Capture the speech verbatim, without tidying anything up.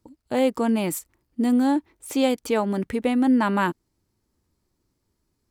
ओइ गनेश, नोङो सिआइटिआव मोनफैबायमोन नामा?